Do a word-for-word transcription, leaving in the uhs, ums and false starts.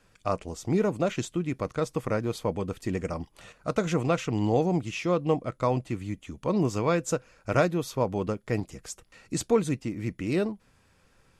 «Атлас мира» в нашей студии подкастов «Радио Свобода» в Телеграм, а также в нашем новом еще одном аккаунте в YouTube. Он называется «Радио Свобода. Контекст». Используйте ви пи эн,